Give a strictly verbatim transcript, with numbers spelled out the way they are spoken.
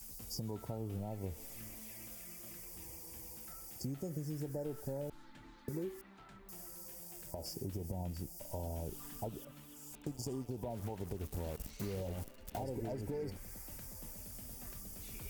single cars than ever. Do you think this is a better car? Yes, A J Brown's, uh, I think A J Brown's more of a bigger threat. Yeah. As, as good as